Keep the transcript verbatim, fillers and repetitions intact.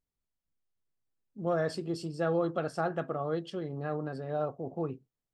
Voy a decir que si ya voy para Salta, aprovecho y me hago una llegada a Jujuy.